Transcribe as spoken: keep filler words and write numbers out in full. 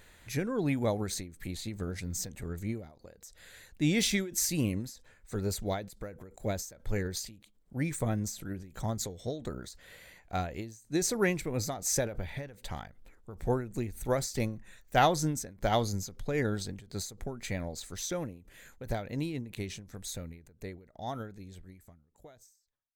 generally well-received P C versions sent to review outlets. The issue, it seems, for this widespread request that players seek refunds through the console holders uh, is this arrangement was not set up ahead of time, reportedly thrusting thousands and thousands of players into the support channels for Sony without any indication from Sony that they would honor these refund requests